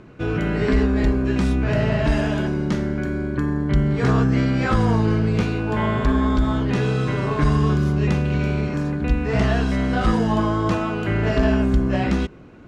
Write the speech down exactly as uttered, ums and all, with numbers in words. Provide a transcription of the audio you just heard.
Live in despair. You're the only one who holds the keys. There's no one left that